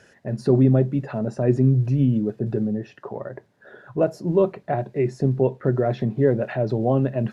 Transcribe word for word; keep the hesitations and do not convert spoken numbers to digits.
And so we might be tonicizing D with a diminished chord. Let's look at a simple progression here that has one and